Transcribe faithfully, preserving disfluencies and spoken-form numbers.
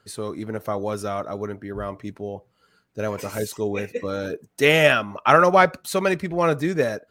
So even if I was out, I wouldn't be around people that I went to high school with. But damn, I don't know why so many people want to do that.